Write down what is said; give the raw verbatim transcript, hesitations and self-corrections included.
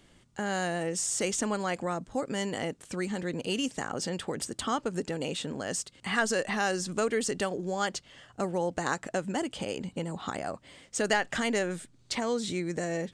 Uh, say someone like Rob Portman at three hundred eighty thousand towards the top of the donation list has a, has voters that don't want a rollback of Medicaid in Ohio. So that kind of tells you the